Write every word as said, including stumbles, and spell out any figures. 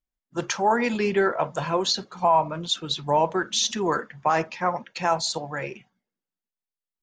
The Tory Leader of the House of Commons was Robert Stewart, Viscount Castlereagh.